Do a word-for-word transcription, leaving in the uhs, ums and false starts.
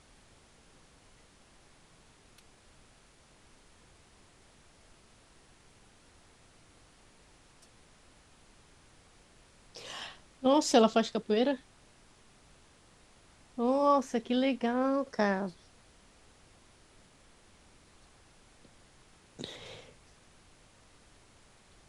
Nossa, ela faz capoeira? Nossa, que legal, cara.